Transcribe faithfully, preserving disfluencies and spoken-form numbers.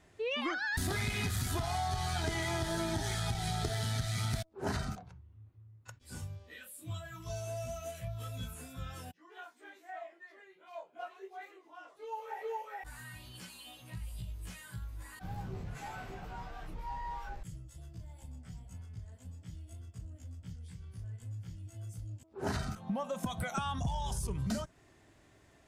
Yeah. Free falling. It's my way, but it's not. Do not drink head. No, nothing waiting. Do it. Do it. Motherfucker, I'm awesome. No